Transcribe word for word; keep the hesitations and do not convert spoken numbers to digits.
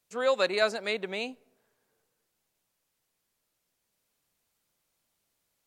Israel that he hasn't made to me?